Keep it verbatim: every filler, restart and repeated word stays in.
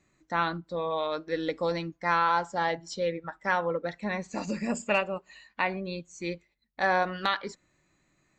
tanto delle cose in casa e dicevi, ma cavolo, perché non è stato castrato agli inizi? Ehm, ma